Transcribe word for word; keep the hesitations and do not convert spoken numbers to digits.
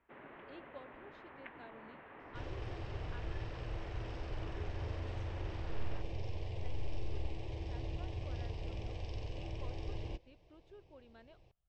এই কঠোর শীতের কারণে আলু চাষে আর্থিক হয়ে যায়। তাই কিছুদিন চাষবাস করার জন্য এই কঠোর শীতে প্রচুর পরিমাণে